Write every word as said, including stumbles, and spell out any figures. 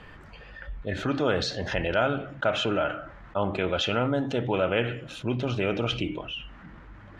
El fruto es, en general, capsular, aunque ocasionalmente puede haber frutos de otros tipos.